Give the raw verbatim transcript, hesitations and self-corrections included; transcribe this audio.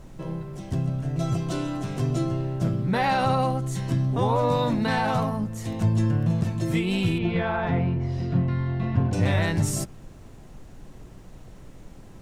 Melt, oh melt the ice and